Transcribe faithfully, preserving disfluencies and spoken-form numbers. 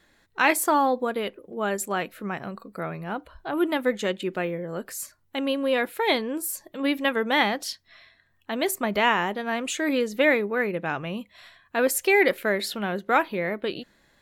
I saw what it was like for my uncle growing up. I would never judge you by your looks. I mean, we are friends, and we've never met. I miss my dad, and I'm sure he is very worried about me. I was scared at first when I was brought here, but... You-